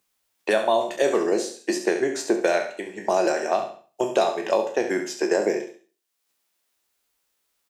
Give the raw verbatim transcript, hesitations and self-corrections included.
Der Mount Everest ist der höchste Berg im Himalaya und damit auch der höchste der Welt.